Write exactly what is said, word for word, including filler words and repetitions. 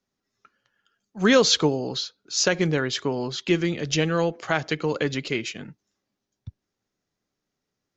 Real schools, secondary schools giving a general practical education.